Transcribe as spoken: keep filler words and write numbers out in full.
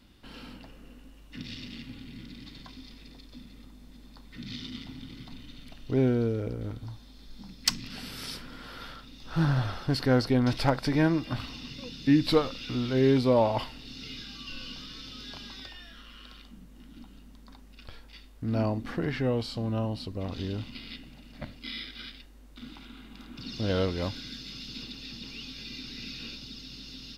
We're... This guy's getting attacked again. Eat a laser. Now I'm pretty sure I was someone else about you. Yeah, there we go.